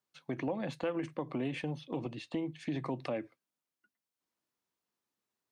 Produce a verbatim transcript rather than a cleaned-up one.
with long-established populations of a distinct physical type.